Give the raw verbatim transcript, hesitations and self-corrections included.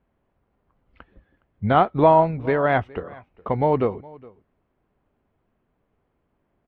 Not long thereafter, Komodo